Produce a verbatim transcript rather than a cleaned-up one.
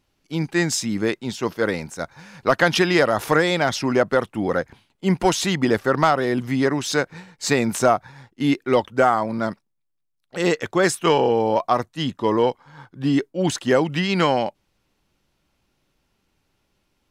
intensive in sofferenza. La cancelliera frena sulle aperture. Impossibile fermare il virus senza i lockdown. E questo articolo di Uschi Audino